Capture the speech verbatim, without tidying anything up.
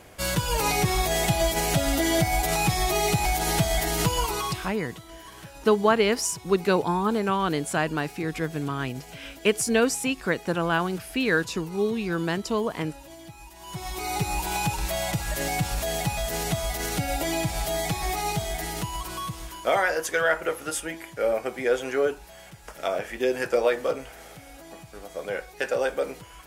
Tired. The what-ifs would go on and on inside my fear-driven mind. It's no secret that allowing fear to rule your mental and All right, that's going to wrap it up for this week. Uh, hope you guys enjoyed. Uh, if you did, hit that like button. Hit that like button.